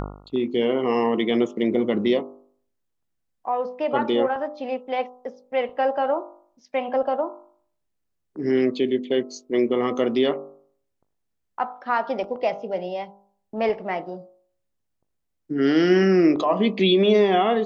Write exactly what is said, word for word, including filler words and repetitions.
ठीक है, हाँ ऑरिगेनो स्प्रिंकल कर दिया। और उसके कर बाद दिया। थोड़ा सा चिली फ्लेक्स स्प्रिंकल करो। स्प्रिंकल करो। हम्म चिली फ्लेक्स स्प्रिंकल हाँ कर दिया। अब खा के देखो कैसी बनी है मिल्क मैगी। हम्म काफी क्रीमी है यार।